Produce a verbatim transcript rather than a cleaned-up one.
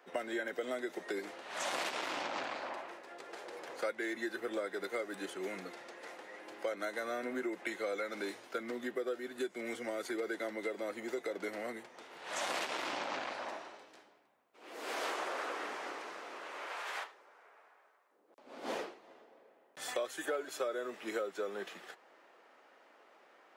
ਪੰਜ ਜਾਣੇ ਪਹਿਲਾਂ ਕੇ ਕੁੱਤੇ ਸੀ ਸਾਡੇ ਏਰੀਏ 'ਚ, ਫਿਰ ਲਾ ਕੇ ਦਿਖਾਵੇ ਜੇ ਸ਼ੋਅ ਹੁੰਦਾ। ਭਾਨਾ ਕਹਿੰਦਾ ਉਹਨੂੰ ਵੀ ਰੋਟੀ ਖਾ ਲੈਣ ਦੇ। ਤੈਨੂੰ ਕੀ ਪਤਾ ਵੀਰ, ਜੇ ਤੂੰ ਸਮਾਜ ਸੇਵਾ ਦੇ ਕੰਮ ਕਰਦਾ ਅਸੀਂ ਵੀ ਤਾਂ ਕਰਦੇ ਹੋਵਾਂਗੇ। ਸਤਿ ਸ਼੍ਰੀ ਅਕਾਲ ਜੀ ਸਾਰਿਆਂ ਨੂੰ, ਕੀ ਹਾਲ ਚਾਲ ਨੇ? ਠੀਕ।